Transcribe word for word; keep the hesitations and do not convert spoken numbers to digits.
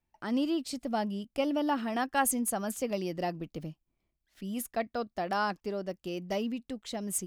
ಅನಿರೀಕ್ಷಿತವಾಗಿ ಕೆಲ್ವೆಲ್ಲ ಹಣಕಾಸಿನ್ ಸಮಸ್ಯೆಗಳ್ ಎದ್ರಾಗ್ಬಿಟಿವೆ. ಫೀಸ್ ಕಟ್ಟೋದ್ ತಡ ಆಗ್ತಿರೋದಕ್ಕೆ ದಯ್ವಿಟ್ಟು ಕ್ಷಮ್ಸಿ.